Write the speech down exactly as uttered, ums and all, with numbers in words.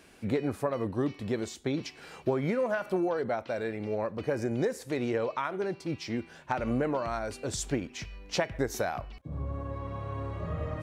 get in front of a group to give a speech? Well, you don't have to worry about that anymore, because in this video, I'm going to teach you how to memorize a speech. Check this out.